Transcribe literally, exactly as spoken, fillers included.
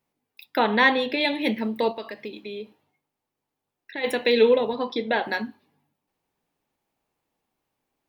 ก่อนหน้านี้ก็ยังเห็นทำตัวปกติดี ใครจะไปรู้หรอกว่าเขาคิดแบบนั้น